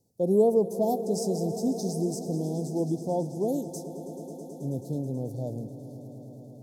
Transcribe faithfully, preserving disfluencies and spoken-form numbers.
But whoever practices and teaches these commands will be called great in the kingdom of heaven.